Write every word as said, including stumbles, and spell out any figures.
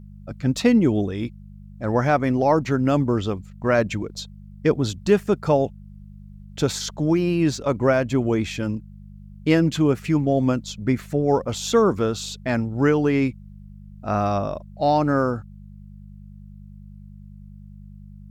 uh, continually, and we're having larger numbers of graduates, it was difficult to squeeze a graduation into a few moments before a service and really uh, honor